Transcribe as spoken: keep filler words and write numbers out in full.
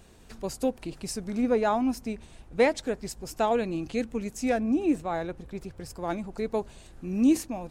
postopkih, ki so bili v javnosti večkrat izpostavljeni in kjer policija ni izvajala prikritih preiskovalnih ukrepov, nismo